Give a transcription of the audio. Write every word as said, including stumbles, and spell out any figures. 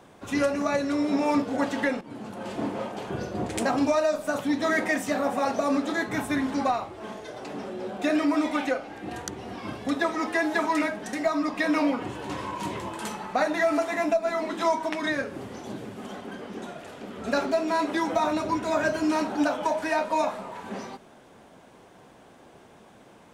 ci yoon waaye nu mu woon ku ko ci gën ndax mbooloo sax suy jógee kër Cheikh Rafal ba mu jógee kër Serigne Touba kenn mënu ko ca ku jëflu kenn jëful nag di nga am lu kenn amul bàyyi ndigal ma dëggan dafa yow mu jóg ko mu réer ndax dañ naan diw baax na buñ ko waxee dañ naan ndax bokk yaa ko wax